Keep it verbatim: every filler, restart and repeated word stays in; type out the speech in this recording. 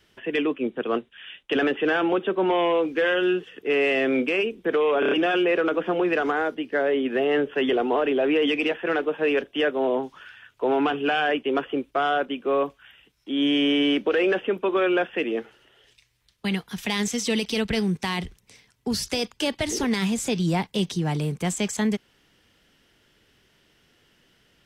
serie Looking, perdón, que la mencionaban mucho como Girls eh, Gay, pero al final era una cosa muy dramática y densa, y el amor y la vida, y yo quería hacer una cosa divertida como, como más light y más simpático, y por ahí nació un poco la serie. Bueno, a Frances yo le quiero preguntar, ¿usted qué personaje sería equivalente a Sex and the